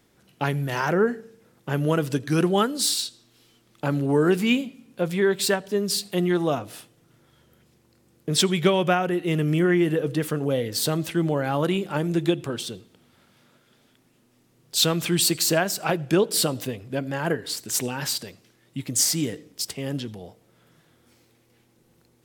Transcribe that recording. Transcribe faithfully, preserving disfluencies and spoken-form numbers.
I matter. I'm one of the good ones. I'm worthy of your acceptance and your love. And so we go about it in a myriad of different ways. Some through morality. I'm the good person. Some through success. I built something that matters, that's lasting. You can see it. It's tangible.